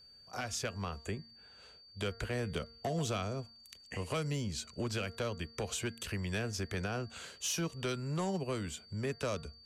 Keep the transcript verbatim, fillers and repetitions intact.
assermenté de près de onze heures, remise au directeur des poursuites criminelles et pénales sur de nombreuses méthodes